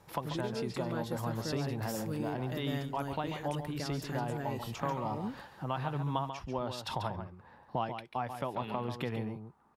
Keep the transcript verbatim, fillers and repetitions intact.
functionality is going on behind the scenes in Halo Infinite, and indeed I played on P C today on controller, and I had a much worse time. Like, I felt like I was getting